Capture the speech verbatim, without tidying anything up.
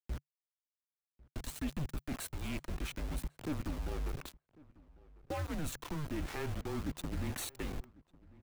Seeking to fix the air conditioning was a pivotal moment. Byron has crewed in hand luggage to the next step.